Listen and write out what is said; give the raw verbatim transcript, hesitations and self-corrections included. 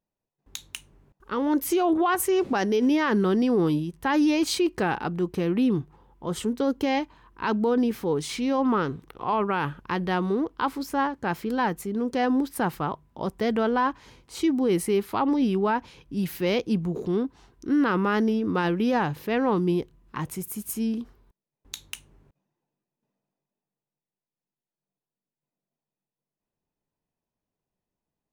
Àwọn tí ó wá sí ìpàdé ní àná nìwọ̀nyí: Táyé Shika Abdulkareem Ọ̀ṣùntòkè Agbonifọ̀ Shioman Ọ̀rà Adamu Afusa Kafila Tinúkẹ́ Mustapha Ọ̀tẹ́dọ́lá Chibueze Fámúyìwá Ìfẹ́ Ìbùkún Nnamani Maria Fẹ́rànmi àti Títí.